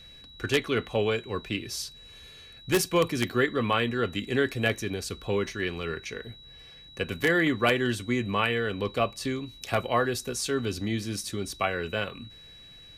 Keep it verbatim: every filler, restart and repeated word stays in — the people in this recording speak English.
particular poet or piece. This book is a great reminder of the interconnectedness of poetry and literature, that the very writers we admire and look up to have artists that serve as muses to inspire them.